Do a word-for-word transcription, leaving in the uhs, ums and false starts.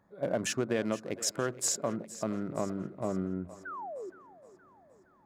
I'm sure they're not experts on on on on